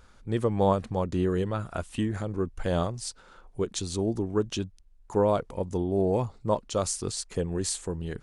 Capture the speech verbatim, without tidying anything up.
Never mind, my dear Emma, a few hundred pounds, which is all the rigid gripe of the law, not justice, can wrest from you.